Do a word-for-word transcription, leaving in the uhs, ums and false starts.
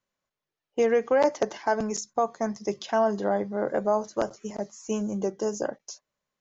He regretted having spoken to the camel-driver about what he had seen in the desert.